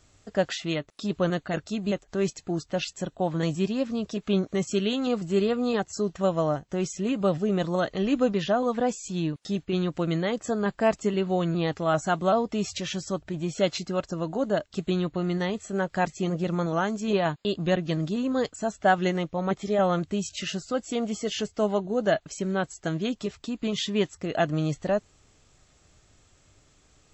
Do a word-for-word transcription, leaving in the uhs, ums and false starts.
как швед. Кипана-Каркибет, то есть пустошь церковной деревни Кипень. Население в деревне отсутствовало, то есть либо вымерло, либо бежало в Россию. Кипень упоминается на карте Ливонии Атлас Аблау тысяча шестьсот пятьдесят четвёртого года. Кипень упоминается на карте Ингерманландии А. и Бергенгейма, составленной по материалам тысяча шестьсот семьдесят шестого года. В семнадцатом веке в Кипень шведской администрации